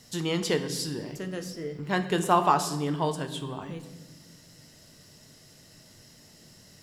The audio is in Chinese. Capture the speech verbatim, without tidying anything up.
十年前的事哎、欸，真的是。你看跟骚法十年后才出来。